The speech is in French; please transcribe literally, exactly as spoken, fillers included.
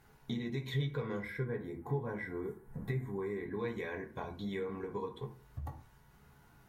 Il est décrit comme un chevalier courageux, dévoué et loyal par Guillaume le Breton.